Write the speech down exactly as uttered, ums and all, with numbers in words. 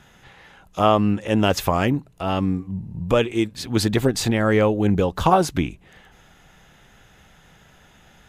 Um, and that's fine. Um, but it was a different scenario when Bill Cosby